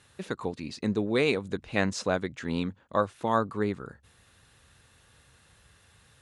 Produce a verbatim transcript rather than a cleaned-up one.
difficulties in the way of the Pan-Slavic dream are far graver.